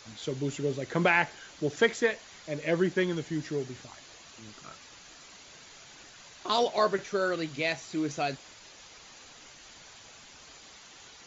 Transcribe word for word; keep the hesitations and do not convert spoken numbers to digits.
And so Booster Gold's like, come back, we'll fix it, and everything in the future will be fine. Okay. I'll arbitrarily guess Suicide